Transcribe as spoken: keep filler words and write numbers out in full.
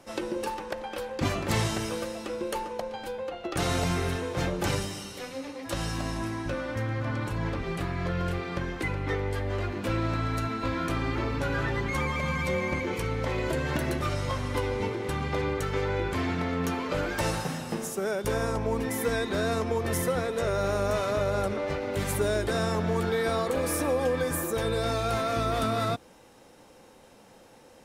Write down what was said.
سلام سلام سلام سلام يا رسول السلام.